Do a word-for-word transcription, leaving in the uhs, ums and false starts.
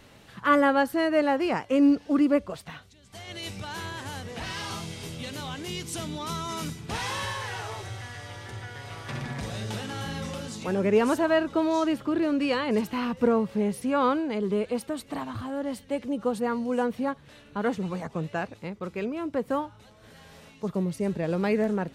A la base de la día, en Uribe Costa. Bueno, queríamos saber cómo discurre un día en esta profesión, el de estos trabajadores técnicos de ambulancia. Ahora os lo voy a contar, ¿eh? Porque el mío empezó, pues como siempre, a lo Maider Martínez.